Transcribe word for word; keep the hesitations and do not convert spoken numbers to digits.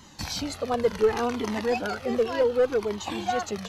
She's the one that drowned in the river, in the Eel River when she was just a